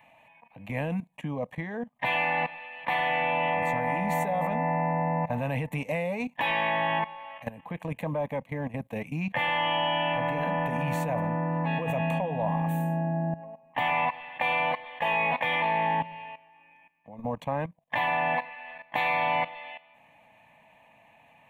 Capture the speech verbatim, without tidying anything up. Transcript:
again to up here. That's our E seven, and then I hit the A, and then quickly come back up here and hit the E, again, the E seven, with a pull-off. One more time.